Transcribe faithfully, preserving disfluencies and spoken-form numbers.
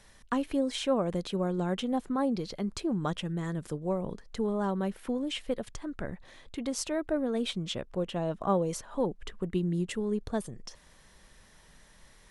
I feel sure that you are large enough minded and too much a man of the world to allow my foolish fit of temper to disturb a relationship which I have always hoped would be mutually pleasant.